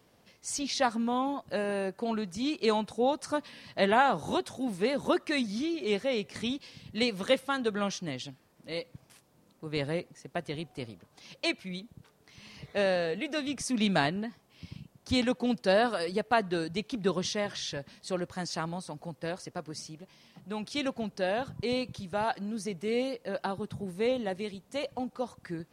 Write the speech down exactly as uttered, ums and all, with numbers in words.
Si charmant euh, qu'on le dit, et entre autres, elle a retrouvé, recueilli et réécrit les vraies fins de Blanche-Neige. Et vous verrez, c'est pas terrible, terrible. Et puis, euh, Ludovic Suliman, qui est le conteur, il n'y a pas de, d'équipe de recherche sur le prince charmant sans conteur, c'est pas possible. Donc, qui est le conteur et qui va nous aider euh, à retrouver la vérité encore que.